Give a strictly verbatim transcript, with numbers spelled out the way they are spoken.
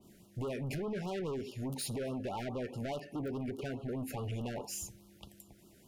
Der grüne Heinrich wuchs während der Arbeit weit über den geplanten Umfang hinaus.